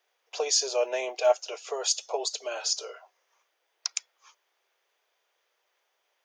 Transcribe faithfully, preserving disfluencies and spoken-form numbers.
places are named after the first postmaster.